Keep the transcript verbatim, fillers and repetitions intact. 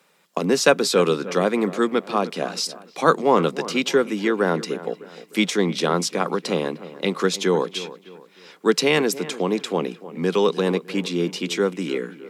On this episode of the Driving Improvement Podcast, part one of the Teacher of the Year Roundtable, featuring John Scott Rattan and Chris George. Rattan is the twenty twenty Middle Atlantic P G A Teacher of the Year,